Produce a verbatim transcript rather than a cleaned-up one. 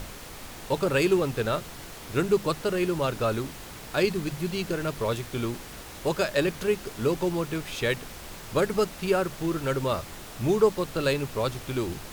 ఒక రైలు వంతెన, రెండు కొత్త రైలు మార్గాలు, ఐదు విద్యుదీకరణ ప్రాజెక్టులు, ఒక electric locomotive shed, బఢ్ Bakhtiyar poor నడుమ మూడో కొత్త లైను ప్రాజెక్టులు